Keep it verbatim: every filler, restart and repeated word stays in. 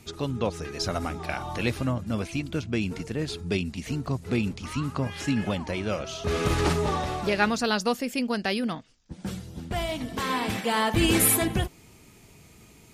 con doce de Salamanca. Teléfono novecientos veintitrés veinticinco veinticinco cincuenta y dos. Llegamos a las doce y cincuenta y uno. Ven a Gadis, el